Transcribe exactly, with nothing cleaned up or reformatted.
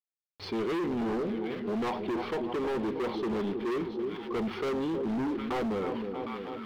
Ces réunions ont marqué fortement des personnalités comme Fanny Lou Hamer.